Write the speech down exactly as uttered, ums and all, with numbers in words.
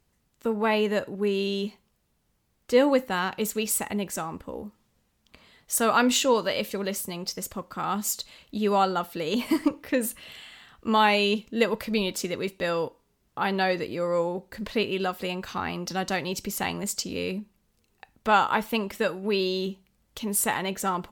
the way that we deal with that is we set an example. So I'm sure that if you're listening to this podcast, you are lovely, because my little community that we've built, I know that you're all completely lovely and kind, and I don't need to be saying this to you. But I think that we can set an example